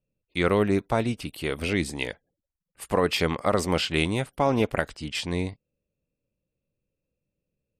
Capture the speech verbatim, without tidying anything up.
и роли политики в жизни. Впрочем, размышления вполне практичные